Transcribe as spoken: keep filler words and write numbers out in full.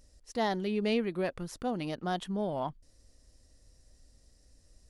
Stanley, you may regret postponing it much more.